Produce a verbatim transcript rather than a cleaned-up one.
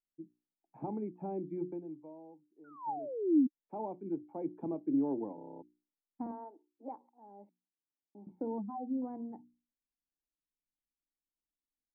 how many times you've been involved in kind of, how often does price come up in your world? Um, yeah. Uh, so hi everyone.